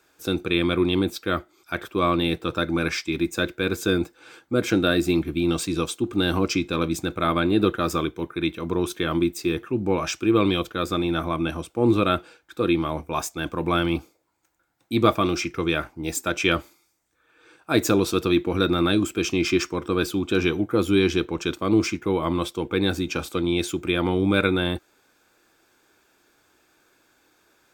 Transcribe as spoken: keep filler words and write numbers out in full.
cen priemeru Nemecka. Aktuálne je to takmer štyridsať percent. Merchandising, výnosy zo vstupného či televízne práva nedokázali pokryť obrovské ambície. Klub bol až priveľmi odkázaný na hlavného sponzora, ktorý mal vlastné problémy. Iba fanúšikovia nestačia. Aj celosvetový pohľad na najúspešnejšie športové súťaže ukazuje, že počet fanúšikov a množstvo peňazí často nie sú priamo úmerné.